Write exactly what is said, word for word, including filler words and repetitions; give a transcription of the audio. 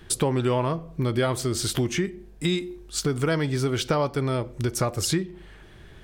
сто милиона, надявам се да се случи, и след време ги завещавате на децата си,